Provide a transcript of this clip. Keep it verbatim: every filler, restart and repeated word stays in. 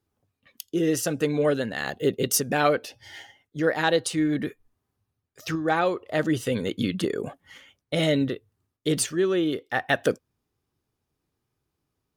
is something more than that. It, it's about your attitude throughout everything that you do. And it's really at the